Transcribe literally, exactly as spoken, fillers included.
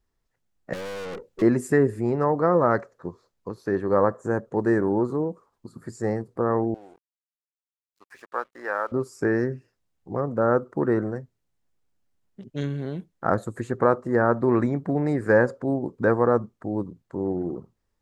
Ele servindo ao Galactus. Ou seja, o Galactus é poderoso o suficiente para o Surfista Prateado ser mandado por ele, né? Uhum. Aí o Surfista Prateado limpa o universo por, devora, por, por,